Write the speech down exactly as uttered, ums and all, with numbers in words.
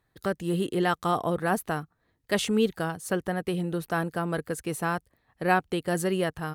قط یہی علاقہ اور راستہ کشمیر کا سلطنت ہندوستان کا مرکز کے ساتھ رابطے کا ذریعہ تھا ۔